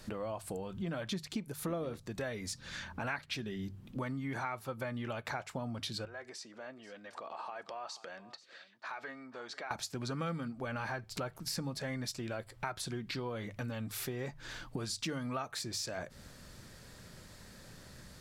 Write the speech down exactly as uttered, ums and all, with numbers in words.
off, or, you know, just to keep the flow of the days. And actually, when you have a venue like Catch One, which is a legacy venue, and they've got a high bar spend, having those gaps, there was a moment when I had like simultaneously like absolute joy and then fear, was during Lux's set.